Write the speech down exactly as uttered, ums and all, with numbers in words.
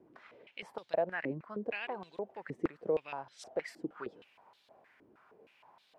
e sto per andare a incontrare un gruppo che si ritrova spesso qui.